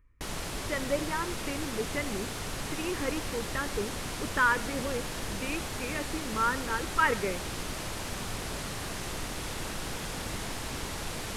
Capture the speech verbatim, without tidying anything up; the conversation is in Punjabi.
ਚੰਦਰਯਾਨ ਤਿੰਨ ਮਿਸ਼ਨ ਨੂੰ ਸ਼੍ਰੀ ਹਰੀਕੋਟਾ ਤੋਂ ਉਤਾਰਦੇ ਹੋਏ ਦੇਖ ਕੇ ਅਸੀਂ ਮਾਣ ਨਾਲ ਭਰ ਗਏ।